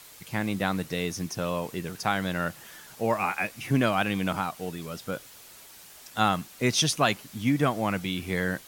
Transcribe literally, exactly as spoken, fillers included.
counting down the days until either retirement or, or uh, who knows, I don't even know how old he was, but um, it's just like, you don't want to be here.